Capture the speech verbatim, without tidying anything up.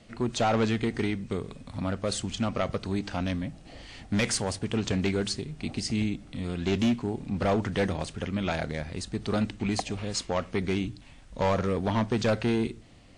कुछ चार बजे के करीब हमारे पास सूचना प्राप्त हुई थाने में मैक्स हॉस्पिटल चंडीगढ़ से कि किसी लेडी को ब्राउट डेड हॉस्पिटल में लाया गया है। इस पे तुरंत पुलिस जो है स्पॉट पे गई और वहां पे जाके